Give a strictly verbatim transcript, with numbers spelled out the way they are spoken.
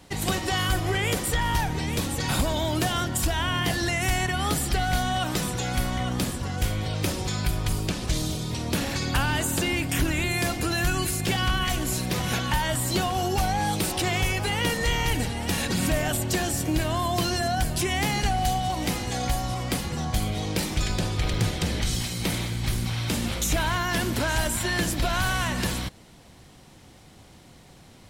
It's without return. Hold on tight, little star. I see clear blue skies as your world's caving in. There's just no luck at all. Time passes by.